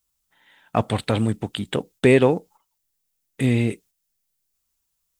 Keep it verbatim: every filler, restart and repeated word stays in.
aportar muy poquito, pero eh,